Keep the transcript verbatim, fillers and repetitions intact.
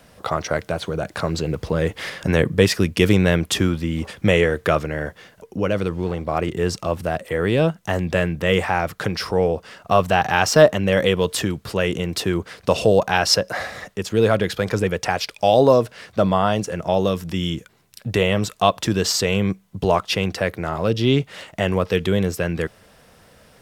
contract. That's where that comes into play. And they're basically giving them to the mayor, governor, whatever the ruling body is of that area, and then they have control of that asset, and they're able to play into the whole asset. It's really hard to explain because they've attached all of the mines and all of the dams up to the same blockchain technology, and what they're doing is then they're